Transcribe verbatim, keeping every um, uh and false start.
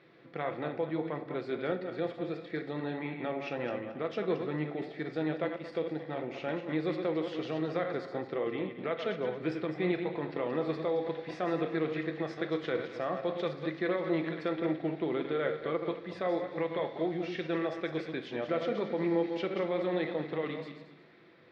prawne podjął Pan Prezydent w związku ze stwierdzonymi naruszeniami? Dlaczego w wyniku stwierdzenia tak istotnych naruszeń nie został rozszerzony zakres kontroli? Dlaczego wystąpienie pokontrolne zostało podpisane dopiero dziewiętnastego czerwca, podczas gdy kierownik Centrum Kultury, dyrektor, podpisał protokół już siedemnastego stycznia? Dlaczego pomimo przeprowadzonej kontroli